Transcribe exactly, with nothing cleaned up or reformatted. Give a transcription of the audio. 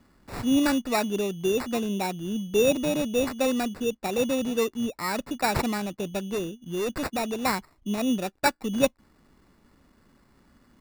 ಶ್ರೀಮಂತವಾಗಿರೋ ದೇಶಗಳಿಂದಾಗಿ ಬೇರೆ ಬೇರೆ ದೇಶಗಳ ಮಧ್ಯೆ ತಲೆದೋರಿರೋ ಈ ಆರ್ಥಿಕ ಅಸಮಾನತೆ ಬಗ್ಗೆ ಯೋಚಿಸಿದಾಗೆಲ್ಲ ನನ್ನ ರಕ್ತ ಕುದಿಯತ್ತೆ.